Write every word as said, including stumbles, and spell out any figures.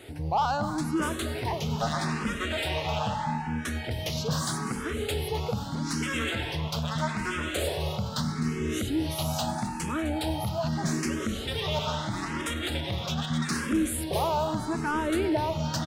Miles like a cat. She smiles like a fish. She smiles like a fish. He smiles like I love.